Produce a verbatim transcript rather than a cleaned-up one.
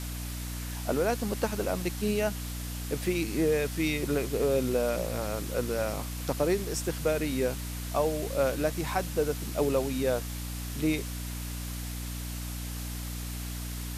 الولايات المتحدة الأمريكية في في التقارير الاستخبارية أو التي حددت الأولويات